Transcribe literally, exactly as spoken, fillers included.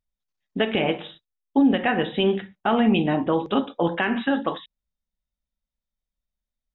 D'aquests, un de cada cinc ha eliminat del tot el càncer del